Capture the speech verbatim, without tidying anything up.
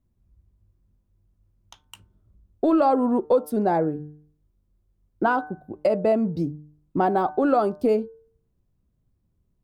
Ụlọ ruru otu narị n'akụkụ ebe m bi, mana ụlọ nke